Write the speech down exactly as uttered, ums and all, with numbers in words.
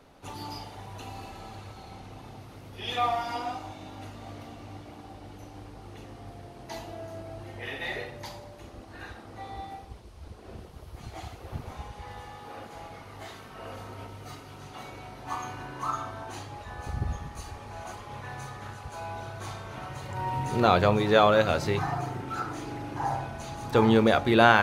Nào trong video đây hả Si? Trông như mẹ Pila.